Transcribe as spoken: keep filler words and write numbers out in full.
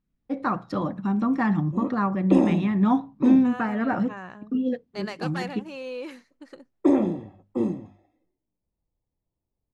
ได้ตอบโจทย์ความต้องการของพวกเรากันดีไหมอ่ะเนาะอืมได้ไปแล้วแบบเฮ้ยค่ะพี่เลยไหนๆก็สองอาทิตย์ ไปทั้งที